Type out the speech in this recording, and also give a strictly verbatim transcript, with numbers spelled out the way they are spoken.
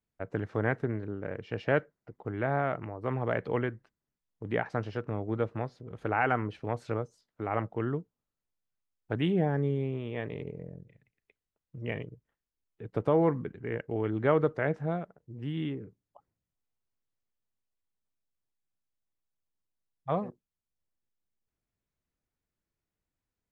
التليفونات إن الشاشات كلها معظمها بقت أوليد، ودي أحسن شاشات موجودة في مصر، في العالم، مش في مصر بس، في العالم كله. فدي يعني يعني يعني التطور ب- والجودة بتاعتها دي. اه